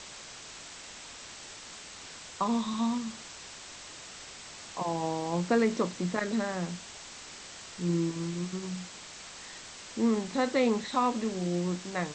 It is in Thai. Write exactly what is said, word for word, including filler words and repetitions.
อ๋ออ๋อก็เลยจบซีซั่นห้าอืมอืมถ้าตัวเองชอบดูหนัง